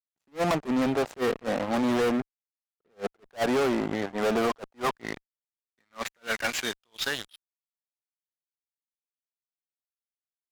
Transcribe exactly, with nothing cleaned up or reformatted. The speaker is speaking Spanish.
sigue manteniéndose en un nivel eh, precario y, y el nivel educativo que, que no está al alcance de todos ellos.